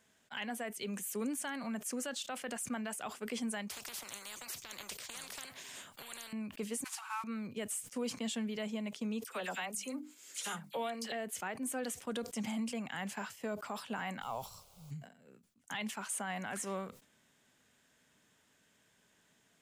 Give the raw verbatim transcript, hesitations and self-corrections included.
einerseits eben gesund sein, ohne Zusatzstoffe, dass man das auch wirklich in seinen täglichen Ernährungsplan integrieren kann, ohne ein Gewissen zu haben, jetzt tue ich mir schon wieder hier eine Chemiequelle reinziehen. Klar. Und äh, zweitens soll das Produkt im Handling einfach für Kochleien auch äh, einfach sein. Also